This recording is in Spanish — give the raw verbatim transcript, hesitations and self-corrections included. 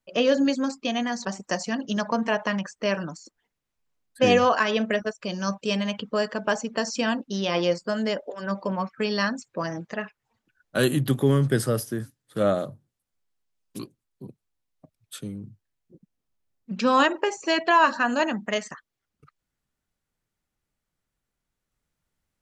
ellos mismos tienen a su capacitación y no contratan externos. Sí, Pero hay empresas que no tienen equipo de capacitación y ahí es donde uno como freelance puede entrar. ah, ¿y tú cómo empezaste? O sea, sí, Yo empecé trabajando en empresa.